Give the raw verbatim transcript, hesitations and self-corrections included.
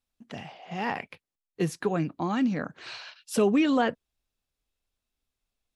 what the heck is going on here? So we let